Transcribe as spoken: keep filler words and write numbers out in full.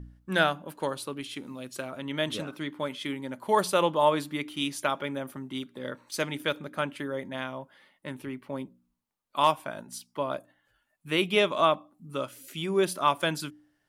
No, of course they'll be shooting lights out. And you mentioned yeah. the three-point shooting, and of course that'll always be a key, stopping them from deep. They're seventy-fifth in the country right now in three-point offense, but they give up the fewest offensive